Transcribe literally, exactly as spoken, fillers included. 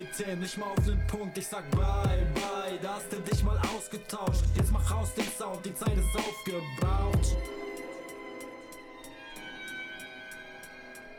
Nicht mal auf den Punkt, ich sag bye, bye. Da hast du dich mal ausgetauscht. Jetzt mach raus den Sound, die Zeit ist aufgebraucht.